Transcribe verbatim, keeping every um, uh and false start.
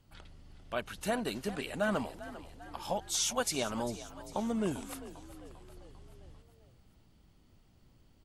By pretending to be an animal. A hot, sweaty animal on the move.